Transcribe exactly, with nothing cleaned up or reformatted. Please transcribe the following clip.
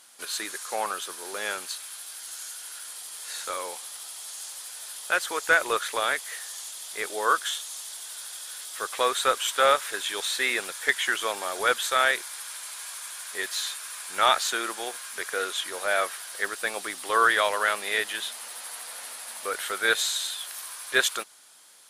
to see the corners of the lens. So that's what that looks like. It works. For close-up stuff, as you'll see in the pictures on my website, it's not suitable because you'll have, everything will be blurry all around the edges. But for this distance